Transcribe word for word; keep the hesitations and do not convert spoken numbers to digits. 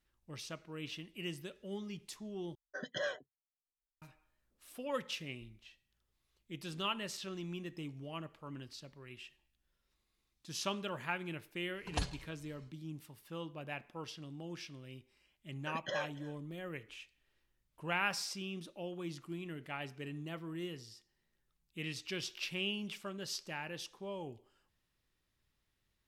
or separation. It is the only tool for change. It does not necessarily mean that they want a permanent separation. To some that are having an affair, it is because they are being fulfilled by that person emotionally and not by your marriage. Grass seems always greener, guys, but it never is. It is just change from the status quo.